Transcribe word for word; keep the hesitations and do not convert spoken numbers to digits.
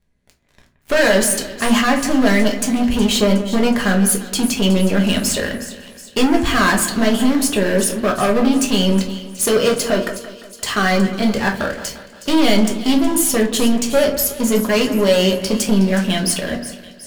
First, I had to learn to be patient when it comes to taming your hamster. In the past, my hamsters were already tamed, so it took time and effort. And even searching tips is a great way to tame your hamster.